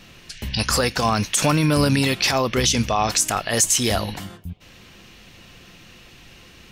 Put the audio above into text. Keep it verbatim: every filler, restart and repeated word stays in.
and click on twenty millimeter calibration box.stl.